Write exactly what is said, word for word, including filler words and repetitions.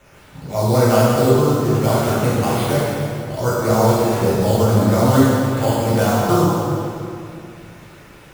Uh, when I'm older, is Doctor Kim Hotchkiss, archaeologist at Mulder and Montgomery, talking about her